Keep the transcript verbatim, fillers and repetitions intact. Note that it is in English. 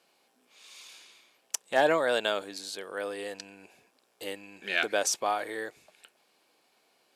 Yeah, I don't really know who's really in in yeah. the best spot here.